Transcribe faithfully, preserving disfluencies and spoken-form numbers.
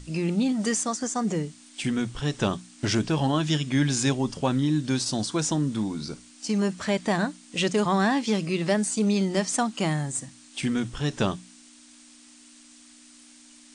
mille deux cent soixante-deux. Tu me prêtes un, je te rends un virgule zéro trois mille deux cent soixante-douze. Tu me prêtes un, je te rends un virgule vingt-six mille neuf cent quinze. Tu me prêtes un,